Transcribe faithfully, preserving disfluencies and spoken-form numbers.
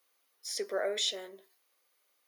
Super Ocean.